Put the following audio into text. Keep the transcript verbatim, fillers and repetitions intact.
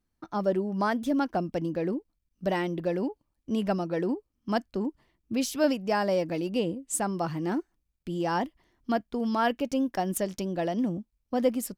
ಅವರು ಮಾಧ್ಯಮ ಕಂಪನಿಗಳು, ಬ್ರ್ಯಾಂಡ್ಗಳು, ನಿಗಮಗಳು ಮತ್ತು ವಿಶ್ವವಿದ್ಯಾಲಯಗಳಿಗೆ ಸಂವಹನ, ಪಿಆರ್ ಮತ್ತು ಮಾರ್ಕೆಟಿಂಗ್ ಕನ್ಸಲ್ಟಿಂಗ್‌ಗಳನ್ನು ಒದಗಿಸುತ್ತಾರೆ.